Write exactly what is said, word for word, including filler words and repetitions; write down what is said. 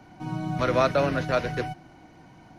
మరి వాతావరణ శాఖ